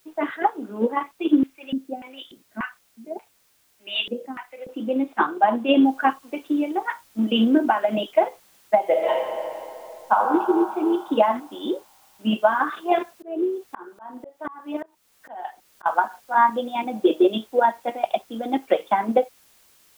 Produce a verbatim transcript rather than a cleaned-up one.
සහ ගෘහස්ත හිංසනය කියන්නේ එකක්ද මේ දෙක අතර තිබෙන සම්බන්ධය මොකක්ද කියලා මුලින්ම බලන එක වැදගත්. පෞල් හිංසනය කියන්නේ විවාහයක් වැනි සම්බන්ධතාවයක් පවත්වාගෙන යන දෙදෙනෙකු අතර ඇතිවන ප්‍රචණ්ඩ